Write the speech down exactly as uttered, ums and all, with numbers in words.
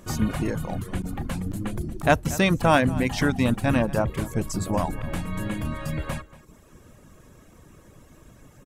in the vehicle. At the same time, make sure the antenna adapter fits as well.